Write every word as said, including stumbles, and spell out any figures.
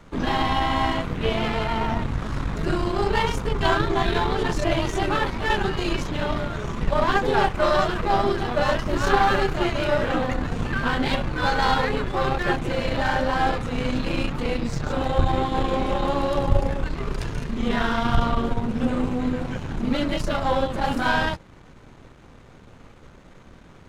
Með mér, þú veist um gamla jólasvein sem arkar út í snjó og allar góður, góður börnin sofið friði og ró. Hann eitthvað á í poka til að láti lítinn skó. Já, nú minnist á ótal margt.